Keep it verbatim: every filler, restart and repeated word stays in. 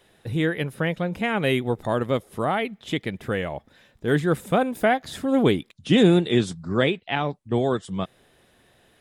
Here in Franklin County, we're part of a fried chicken trail. There's your fun facts for the week. June is Great Outdoors Month.